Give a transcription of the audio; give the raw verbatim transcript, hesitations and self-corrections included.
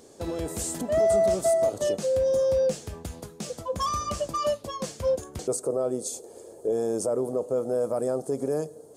Moje stuprocentowe wsparcie. Doskonalić y, zarówno pewne warianty gry,